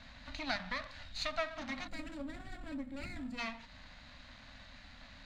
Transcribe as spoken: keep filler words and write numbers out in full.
কি লাগবে সেটা একটু দেখে তাহলে আমরা দেখলাম যে